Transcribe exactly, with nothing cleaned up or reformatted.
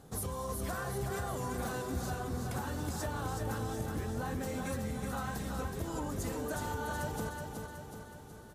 原来每个女孩都不简单。